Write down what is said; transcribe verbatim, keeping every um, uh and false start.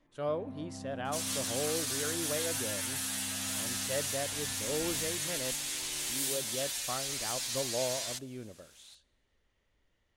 So he set out the whole weary way again, and said that with those eight minutes he would yet find out the law of the universe.